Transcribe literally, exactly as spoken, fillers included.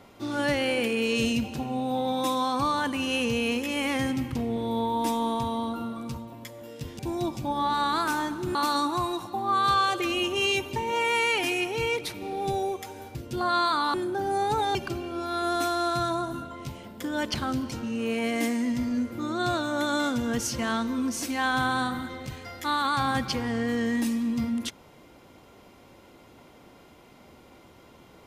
微波莲波，幻花里飞出拉了歌，歌唱天鹅向下啊珍珠。